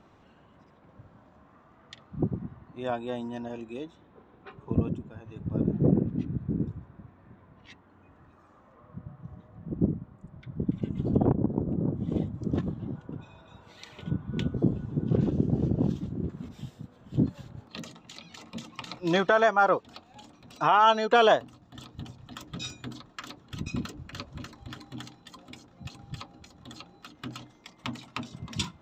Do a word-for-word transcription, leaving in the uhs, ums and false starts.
ये आ गया engine oil gauge, full हो चुका है, देख पा रहे हैं। न्यूट्रल है मारो, हाँ न्यूट्रल है।